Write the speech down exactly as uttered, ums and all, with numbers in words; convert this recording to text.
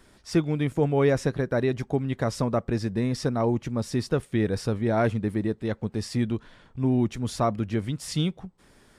Segundo informou a Secretaria de Comunicação da Presidência, na última sexta-feira, essa viagem deveria ter acontecido no último sábado, dia vinte e cinco,